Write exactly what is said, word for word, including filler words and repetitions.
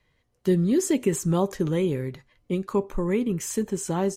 The music is multi-layered, incorporating synthesizers